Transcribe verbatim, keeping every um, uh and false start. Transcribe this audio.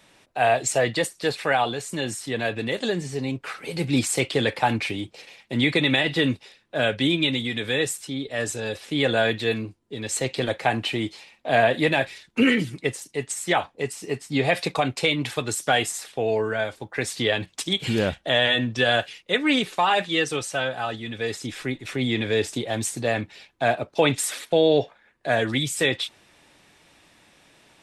Uh, so just just for our listeners, you know, the Netherlands is an incredibly secular country, and you can imagine uh, being in a university as a theologian in a secular country. Uh, you know, it's it's yeah, it's it's you have to contend for the space for uh, for Christianity. Yeah. And uh, every five years or so, our university, Free Free University Amsterdam, uh, appoints four uh, research